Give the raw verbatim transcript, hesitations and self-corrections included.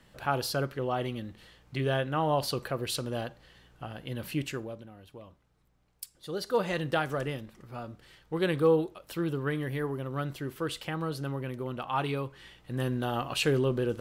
how to set up your lighting and do that. And I'll also cover some of that uh, in a future webinar as well. So let's go ahead and dive right in. Um, we're going to go through the ringer here. We're going to run through first cameras, and then we're going to go into audio, and then uh, I'll show you a little bit of